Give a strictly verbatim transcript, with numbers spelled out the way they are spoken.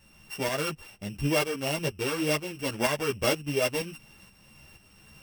Slaughter and two other men, Barry Evans and Robert Busby Evans,